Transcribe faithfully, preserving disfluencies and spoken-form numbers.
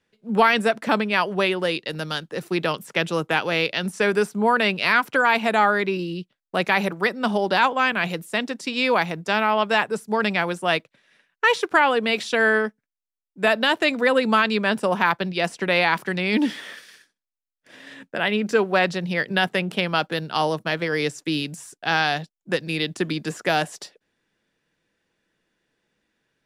winds up coming out way late in the month if we don't schedule it that way. And so this morning, after I had already, like I had written the whole outline, I had sent it to you, I had done all of that. This morning, I was like, I should probably make sure that nothing really monumental happened yesterday afternoon that I need to wedge in here. Nothing came up in all of my various feeds uh, that needed to be discussed.